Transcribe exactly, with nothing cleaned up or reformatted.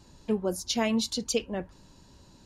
was changed to techno.